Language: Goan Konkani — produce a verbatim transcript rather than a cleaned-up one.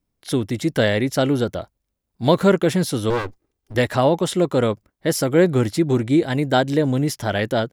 चवथीची तयारी चालू जाता. मखर कशें सजोवप, देखावो कसलो करप हें सगळें घरचीं भुरगीं आनी दादले मनीस थारायतात